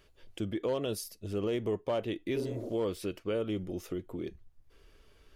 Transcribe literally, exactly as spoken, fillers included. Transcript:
To be honest, the Labour Party isn't worth that valuable three quid.